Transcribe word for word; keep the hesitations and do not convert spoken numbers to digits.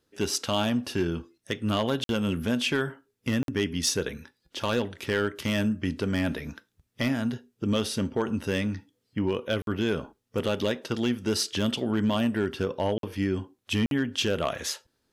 this time to acknowledge an adventure in babysitting. Childcare can be demanding and the most important thing you will ever do. But I'd like to leave this gentle reminder to all of you junior Jedis.